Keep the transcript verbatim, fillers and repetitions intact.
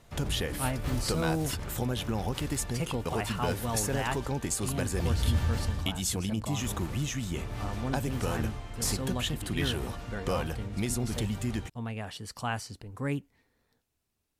Top Chef, tomates, so fromage blanc roquette et speck, rôti de bœuf, well salade croquante et sauce balsamique. Édition limitée jusqu'au huit juillet. Uh, Avec Paul, c'est so Top Chef tous les jours. Paul, maison de qualité depuis... Oh my gosh, this class has been great.